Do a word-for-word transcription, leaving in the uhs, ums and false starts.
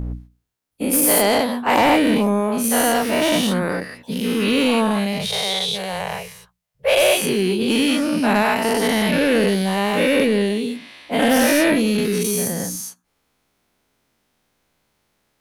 Instead, I had more observation humiliation. Being bad and early and early.